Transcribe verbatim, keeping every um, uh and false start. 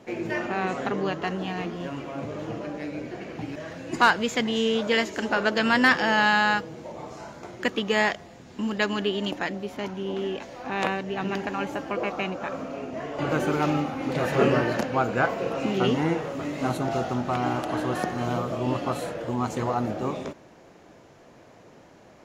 uh, perbuatannya lagi. Pak, bisa dijelaskan Pak bagaimana uh, ketiga muda-mudi ini Pak bisa di, uh, diamankan oleh Satpol P P ini Pak? Berdasarkan berdasarkan warga, kami langsung ke tempat pos rumah pos rumah sewaan itu.